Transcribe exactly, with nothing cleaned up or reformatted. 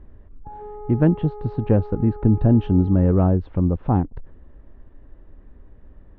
He ventures to suggest that these contentions may arise from the fact